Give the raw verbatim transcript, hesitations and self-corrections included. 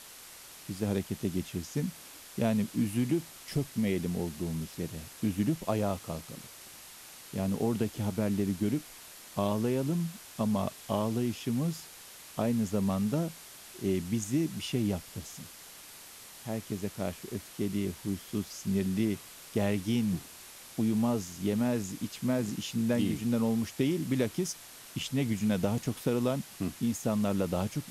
bizi harekete geçirsin. Yani üzülüp çökmeyelim olduğumuz yere, üzülüp ayağa kalkalım. Yani oradaki haberleri görüp ağlayalım ama ağlayışımız aynı zamanda e, bizi bir şey yaptırsın. Herkese karşı öfkeli, huysuz, sinirli, gergin, uyumaz, yemez, içmez, işinden değil, gücünden olmuş değil. Bilakis işine gücüne daha çok sarılan, Hı. insanlarla daha çok